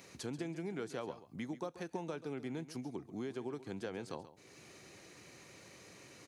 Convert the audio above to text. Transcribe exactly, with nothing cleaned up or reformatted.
전쟁 중인 러시아와 미국과 패권 갈등을 빚는 중국을 우회적으로 견제하면서